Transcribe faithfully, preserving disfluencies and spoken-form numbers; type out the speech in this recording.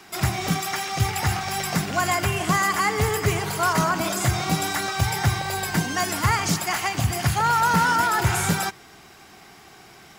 ولا ليها قلبي خالص، ملهاش تحب خالص.